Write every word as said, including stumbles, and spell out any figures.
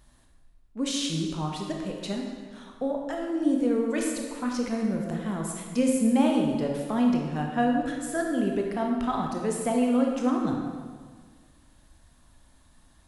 Was she part of the picture, or only the aristocratic owner of the house, dismayed at finding her home suddenly become part of a celluloid drama?